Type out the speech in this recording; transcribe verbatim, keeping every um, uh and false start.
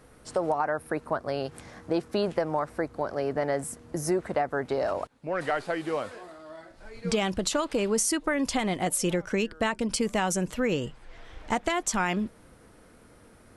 the water frequently. They feed them more frequently than a zoo could ever do. Morning, guys. How you doing? Dan Pacholke was superintendent at Cedar Creek back in two thousand three. At that time,